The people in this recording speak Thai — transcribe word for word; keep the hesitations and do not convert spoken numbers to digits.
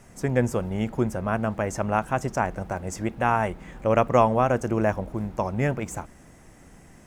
ซึ่งเงินส่วนนี้คุณสามารถนำไปชำระค่าใช้จ่ายต่างๆในชีวิตได้เรารับรองว่าเราจะดูแลของคุณต่อเนื่องไปอีกสัก